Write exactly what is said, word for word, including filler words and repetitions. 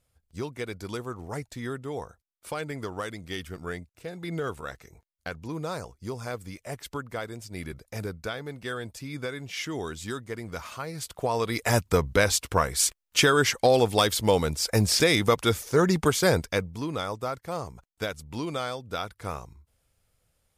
you'll get it delivered right to your door. Finding the right engagement ring can be nerve-wracking. At Blue Nile, you'll have the expert guidance needed and a diamond guarantee that ensures you're getting the highest quality at the best price. Cherish all of life's moments and save up to thirty percent at Blue Nile dot com. That's Blue Nile dot com.